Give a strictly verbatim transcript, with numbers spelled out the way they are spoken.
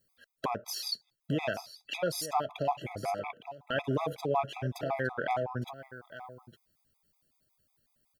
But, yes, just stop talking about it. I'd love to watch an entire hour, entire hour.